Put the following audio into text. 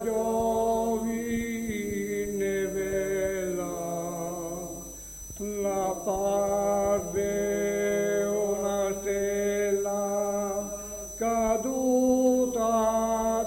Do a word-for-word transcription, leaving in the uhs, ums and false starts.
Giovine bella, la parve una stella caduta